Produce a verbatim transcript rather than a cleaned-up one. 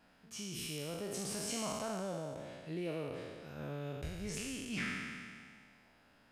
Тихие, вот этим совсем автономом левым э, привезли их